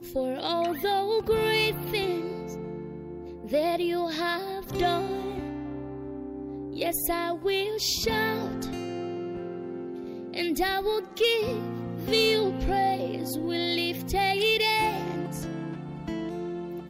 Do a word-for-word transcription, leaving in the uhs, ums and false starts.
for all the great things that you have done. Yes, I will shout and I will give you praise. We lift eight hands